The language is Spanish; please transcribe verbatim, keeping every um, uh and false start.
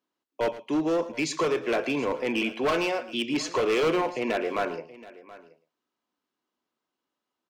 Obtuvo disco de platino en Lituania y disco de oro en Alemania.